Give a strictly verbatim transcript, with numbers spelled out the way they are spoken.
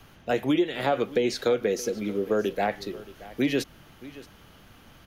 Like, we didn't have a base code base that we reverted back to. We just, we just